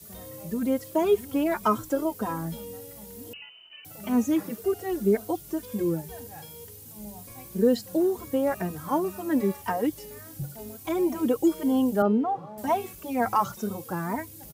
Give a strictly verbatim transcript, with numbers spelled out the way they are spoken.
Doe dit vijf keer achter elkaar. En zet je voeten weer op de vloer. Rust ongeveer een halve minuut uit en doe de oefening dan nog vijf keer achter elkaar